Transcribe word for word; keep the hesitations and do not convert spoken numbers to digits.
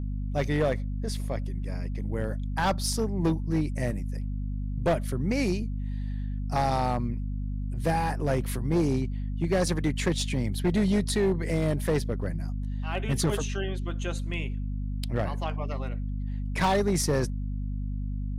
Like, you're like, this fucking guy can wear absolutely anything. But for me, um, that, like, for me, you guys ever do Twitch streams? We do YouTube and Facebook right now. I do and Twitch so for, streams, but just me. Right. I'll talk about that later. Kylie says,